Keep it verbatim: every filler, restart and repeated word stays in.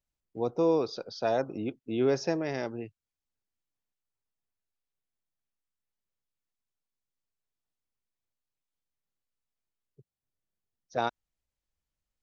वो तो श- शायद यू, यूएसए में है अभी। चांद